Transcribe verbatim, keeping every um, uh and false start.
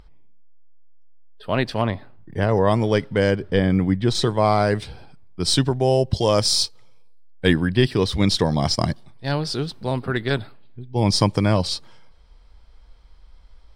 twenty twenty. Yeah, we're on the lake bed, and we just survived the Super Bowl plus a ridiculous windstorm last night. Yeah, it was it was blowing pretty good. It was blowing something else.